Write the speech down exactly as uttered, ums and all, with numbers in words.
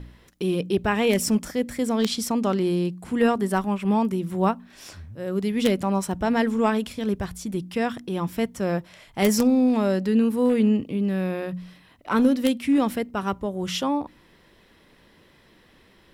Et, et pareil, elles sont très, très enrichissantes dans les couleurs, des arrangements, des voix. Euh, au début, j'avais tendance à pas mal vouloir écrire les parties des chœurs. Et en fait, euh, elles ont euh, de nouveau une, une, euh, un autre vécu en fait, par rapport au chant.